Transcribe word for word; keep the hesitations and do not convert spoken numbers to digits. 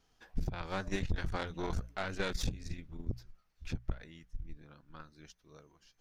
فقط یک نفر گفت: "عجب چیزی بود که بعید می دونم منظورش دلار باشه."